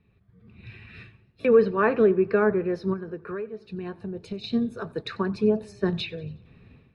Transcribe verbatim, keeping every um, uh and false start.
He was widely regarded as one of the greatest mathematicians of the twentieth century.